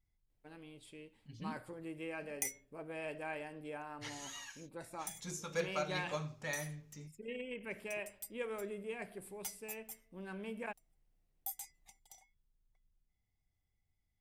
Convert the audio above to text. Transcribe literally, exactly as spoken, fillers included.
con amici, Mhm. ma con l'idea del vabbè, dai, andiamo in questa Giusto per farli mega. contenti. Sì, perché io avevo l'idea che fosse una mega